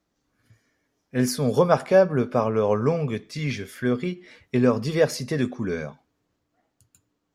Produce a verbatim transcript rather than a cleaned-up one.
Elles sont remarquables par leurs longues tiges fleuries et leur diversité de couleurs.